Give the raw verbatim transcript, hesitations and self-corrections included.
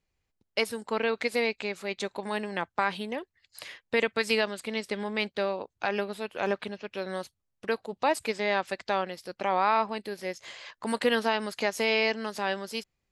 Es un correo que se ve que fue hecho como en una página, pero pues digamos que en este momento a lo, nosot- a lo que nosotros nos preocupa es que se vea afectado nuestro trabajo, entonces como que no sabemos qué hacer, no sabemos si